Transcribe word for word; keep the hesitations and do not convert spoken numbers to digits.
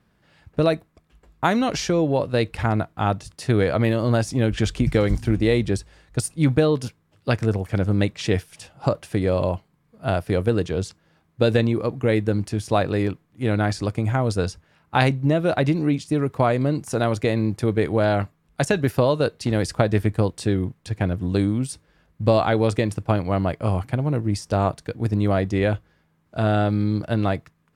But like, I'm not sure what they can add to it. I mean, unless, you know, just keep going through the ages. Because you build like a little kind of a makeshift hut for your uh, for your villagers, but then you upgrade them to slightly, you know, nicer looking houses. I never, I didn't reach the requirements, and I was getting to a bit where I said before that, you know, it's quite difficult to to kind of lose, but I was getting to the point where I'm like, oh, I kind of want to restart with a new idea, um, and like